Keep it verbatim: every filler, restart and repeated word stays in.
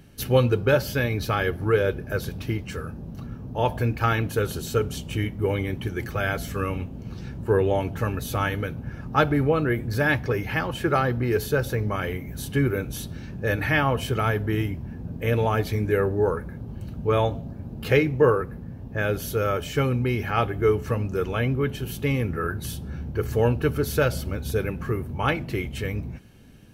It's one of the best things I have read as a teacher. Oftentimes as a substitute going into the classroom for a long-term assignment, I'd be wondering exactly how should I be assessing my students and how should I be analyzing their work. Well, Kay Burke has uh, shown me how to go from the language of standards to formative assessments that improve my teaching